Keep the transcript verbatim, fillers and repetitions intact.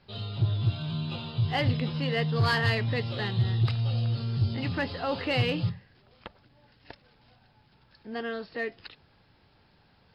As you can see, that's a lot higher pitch than that. Then you press OK, and then it'll start